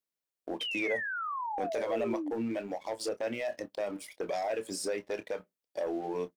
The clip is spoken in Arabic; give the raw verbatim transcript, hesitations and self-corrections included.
وكتيرة. وانت كمان لما تكون من محافظة تانية انت مش بتبقى عارف ازاي تركب او